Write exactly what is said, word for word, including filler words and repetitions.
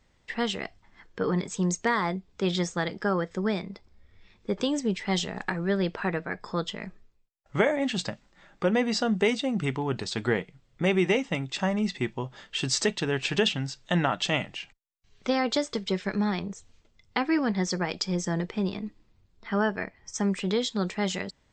treasure it, but when it seems bad, they just let it go with the wind. The things we treasure are really part of our culture. Very interesting. But maybe some Beijing people would disagree. Maybe they think Chinese people should stick to their traditions and not change. They are just of different minds. Everyone has a right to his own opinion. However, some traditional treasures